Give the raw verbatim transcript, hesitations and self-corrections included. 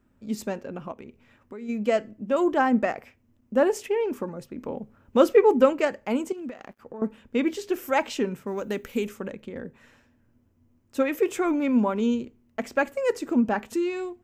you spent in a hobby, where you get no dime back. That is streaming for most people. Most people don't get anything back, or maybe just a fraction for what they paid for that gear. So if you're throwing in money, expecting it to come back to you,